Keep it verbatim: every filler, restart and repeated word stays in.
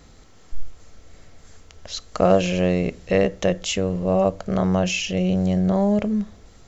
скажи это чувак на машине норм